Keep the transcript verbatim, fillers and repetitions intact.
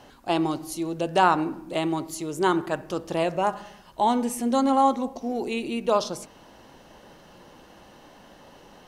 emociju, da dam emociju, znam kad to treba, onda sam donela odluku i došla sam.